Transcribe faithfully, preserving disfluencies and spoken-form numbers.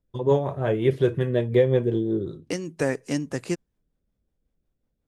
الموضوع هيفلت منك جامد ال... انت انت كده